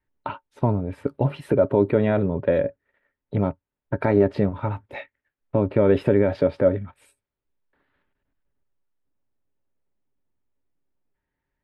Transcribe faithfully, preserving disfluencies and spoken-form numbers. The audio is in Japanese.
あ、そうなんです。オフィスが東京にあるので、今、高い家賃を払って、東京で一人暮らしをしております。